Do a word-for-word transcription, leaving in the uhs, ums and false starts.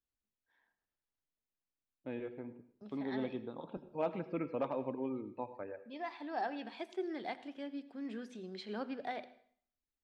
ايوه فهمت، مش بتكون جميله انا. جدا. هو اكل هو اكل السوري بصراحه اوفر اول تحفه يعني. بيبقى حلو قوي، بحس ان الاكل كده بيكون جوسي، مش اللي هو بيبقى